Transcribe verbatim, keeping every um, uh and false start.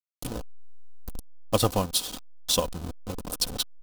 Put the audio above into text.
Og så får han sådan